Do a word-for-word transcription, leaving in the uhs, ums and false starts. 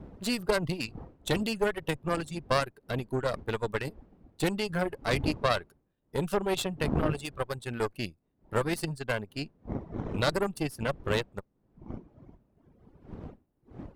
Rajiv Gandhi Chandigarh technology park అని కూడా పిలువబడే Chandigarh IT park information technology ప్రపంచంలోకి ప్రవేశించడానికి నగరం చేసిన ప్రయత్నం.